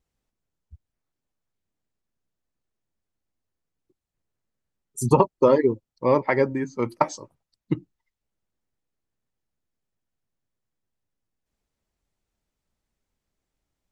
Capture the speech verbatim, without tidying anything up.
بالظبط، ايوه، اه الحاجات دي بتحصل.